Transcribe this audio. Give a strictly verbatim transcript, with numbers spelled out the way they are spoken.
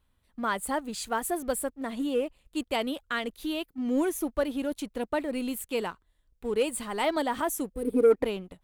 माझा विश्वासच बसत नाहीये की त्यांनी आणखी एक मूळ सुपरहिरो चित्रपट रिलीज केला. पुरे झालाय मला हा सुपरहिरो ट्रेंड.